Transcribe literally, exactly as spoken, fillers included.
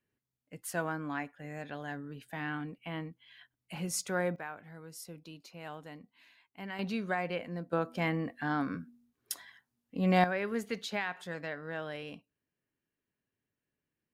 it's so unlikely that it'll ever be found. And his story about her was so detailed, and and I do write it in the book. And um, you know, it was the chapter that really